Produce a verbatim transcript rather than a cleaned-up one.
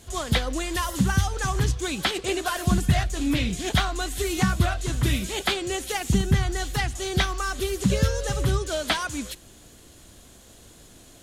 Wonder when I was loud on the street, anybody wanna step to me? I'ma see I rub your beat. In this section, manifesting on my P's and Q's. Never do, cause I refuse.